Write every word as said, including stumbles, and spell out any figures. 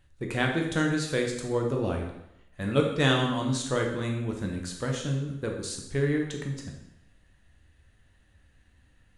The captive turned his face toward the light and looked down on the stripling with an expression that was superior to contempt.